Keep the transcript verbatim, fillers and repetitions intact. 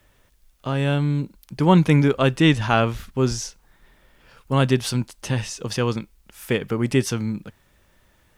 I um the one thing that I did have was when I did some tests. Obviously, I wasn't fit, but we did some